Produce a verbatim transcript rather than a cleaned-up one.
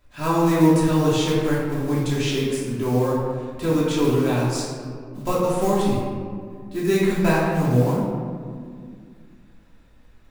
How they will tell the shipwreck when winter shakes the door, till the children ask, "But the forty, did they come back no more?"